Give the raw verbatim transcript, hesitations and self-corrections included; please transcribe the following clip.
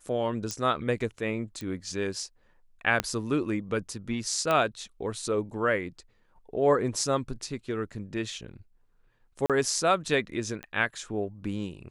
form does not make a thing to exist absolutely, but to be such or so great, or in some particular condition. For its subject is an actual being.